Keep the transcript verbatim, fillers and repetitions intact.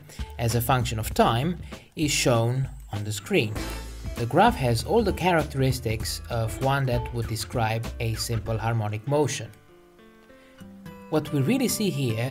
as a function of time is shown on the screen. The graph has all the characteristics of one that would describe a simple harmonic motion. What we really see here